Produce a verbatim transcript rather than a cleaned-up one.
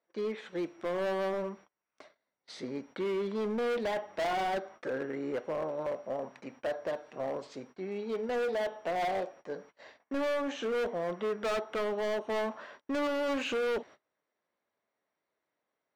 Des fripons. Si tu y mets la pâte, les ronds, petits patapons, si tu y mets la pâte, nous jouerons du bâton ronron, nous jouerons.